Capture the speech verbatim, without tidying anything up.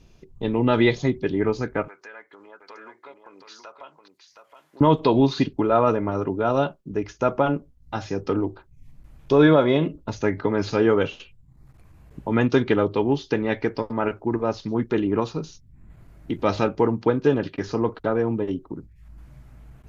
en una vieja y peligrosa carretera que unía Toluca con Ixtapan. Un autobús circulaba de madrugada de Ixtapan hacia Toluca. Todo iba bien hasta que comenzó a llover, momento en que el autobús tenía que tomar curvas muy peligrosas y pasar por un puente en el que solo cabe un vehículo.